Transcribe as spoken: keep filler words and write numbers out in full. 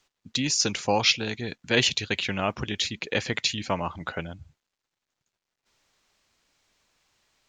Dies sind Vorschläge, welche die Regionalpolitik effektiver machen können.